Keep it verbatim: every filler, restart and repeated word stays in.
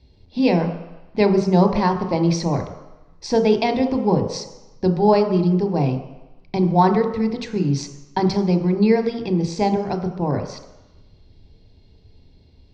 Here, there was no path of any sort, so they entered the woods, the boy leading the way, and wandered through the trees until they were nearly in the center of the forest.